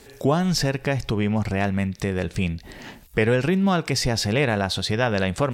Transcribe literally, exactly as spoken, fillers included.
cuán cerca estuvimos realmente del fin. Pero el ritmo al que se acelera la sociedad de la información